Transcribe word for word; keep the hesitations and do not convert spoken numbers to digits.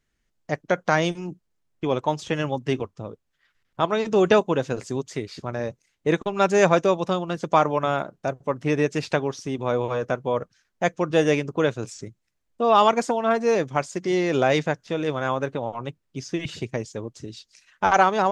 একটা টাইম কি বলে কনস্ট্রেনের মধ্যেই করতে হবে। আমরা কিন্তু ওইটাও করে ফেলছি বুঝছিস, মানে এরকম না যে হয়তো প্রথমে মনে হচ্ছে পারবো না, তারপর ধীরে ধীরে চেষ্টা করছি ভয়ে ভয়ে, তারপর এক পর্যায়ে যায় কিন্তু করে ফেলছি। তো আমার কাছে মনে হয় যে ভার্সিটি লাইফ অ্যাকচুয়ালি মানে আমাদেরকে অনেক কিছুই শিখাইছে বুঝছিস। আর আমি